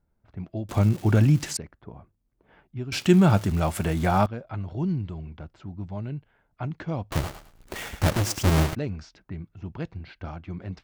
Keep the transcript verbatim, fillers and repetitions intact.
dem Opern- oder Liedsektor. Ihre Stimme hat im Laufe der Jahre an Rundung dazu gewonnen, an Körper. Er ist längst dem Soubrettenstadium entwickelt.